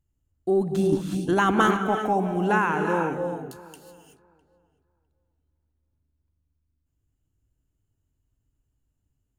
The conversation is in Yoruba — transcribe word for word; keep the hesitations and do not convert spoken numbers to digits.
Ògì la máa ń kọ́kọ́ mu láàárọ̀.